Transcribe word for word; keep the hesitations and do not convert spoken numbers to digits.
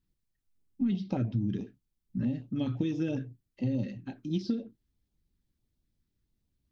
uma ditadura, né? Uma coisa é isso